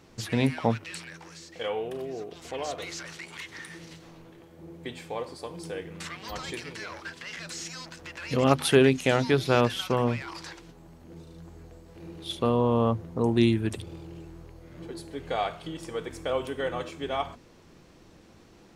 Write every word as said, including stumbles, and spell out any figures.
Não sei nem como. É o Colorado. Fiquei de fora, você só me segue, né? Não atira ninguém. Eu atiro em quem eu quiser, eu sou... Sou livre. Deixa eu te explicar. Aqui você vai ter que esperar o Juggernaut virar